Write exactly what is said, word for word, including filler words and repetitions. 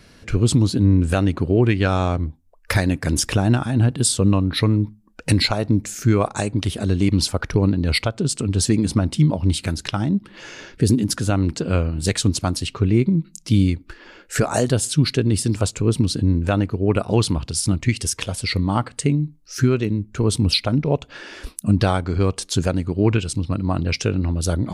Tourismus in Wernigerode ja keine ganz kleine Einheit ist, sondern schon entscheidend für eigentlich alle Lebensfaktoren in der Stadt ist. Und deswegen ist mein Team auch nicht ganz klein. Wir sind insgesamt äh, sechsundzwanzig Kollegen, die für all das zuständig sind, was Tourismus in Wernigerode ausmacht. Das ist natürlich das klassische Marketing für den Tourismusstandort. Und da gehört zu Wernigerode, das muss man immer an der Stelle nochmal sagen,